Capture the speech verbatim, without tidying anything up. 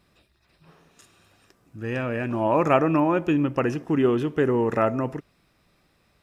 Vea, vea, no, raro no, eh, pues me parece curioso, pero raro no, porque